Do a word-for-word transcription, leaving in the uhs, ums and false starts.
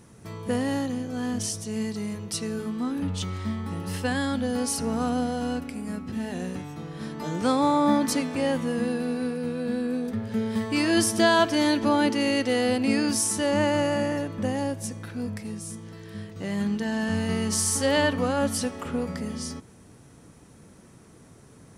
that it lasted into March and found us walking a path alone together. You stopped and pointed and you said, that's a crocus. And I said, what's a crocus?